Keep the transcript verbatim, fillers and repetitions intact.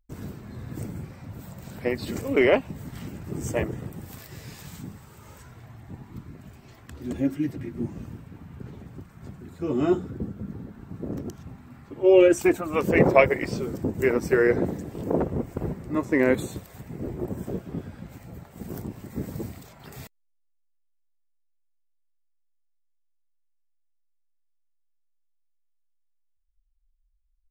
Page, oh, there you go. Same. Hopefully the people. Pretty cool, huh? So all this little the things I got used to be in this area. Nothing else.